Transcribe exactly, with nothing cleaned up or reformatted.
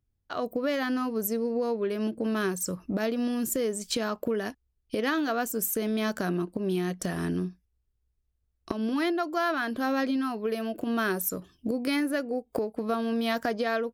okubeera n'obuzibu bw'obulemu ku maaso bali mu nsi ezikyakula era nga basussa emyaka amakumi ataano. Omuwendo gw'abantu abalina obulemu ku maaso gugenze gukka okuva mu myaka gya